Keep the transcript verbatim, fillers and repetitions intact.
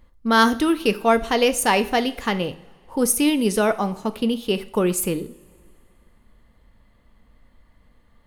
মাহটোৰ শেষৰ ফালে ছাঈফ আলী খানে সূচীৰ নিজৰ অংশখিনি শেষ কৰিছিল।